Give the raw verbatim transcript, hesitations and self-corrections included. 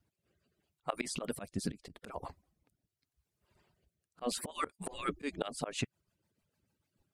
Han visslade faktiskt riktigt bra. Hans far var byggnadsarkitekt.